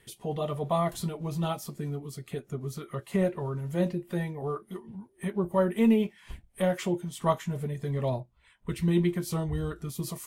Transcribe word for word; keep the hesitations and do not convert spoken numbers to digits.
It was pulled out of a box, and it was not something that was a kit that was a kit or an invented thing, or it required any actual construction of anything at all, which made me concerned. We were, this was a